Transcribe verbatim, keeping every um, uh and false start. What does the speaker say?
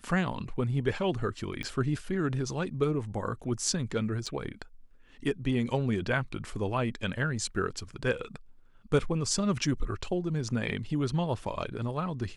frowned when he beheld Hercules, for he feared his light boat of bark would sink under his weight, it being only adapted for the light and airy spirits of the dead. But when the son of Jupiter told him his name, he was mollified and allowed the